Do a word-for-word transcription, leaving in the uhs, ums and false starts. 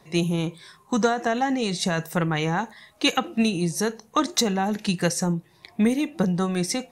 कहते हैं खुदा ताला ने इरशाद फरमाया कि अपनी इज्जत और जलाल की कसम, मेरे बंदों में से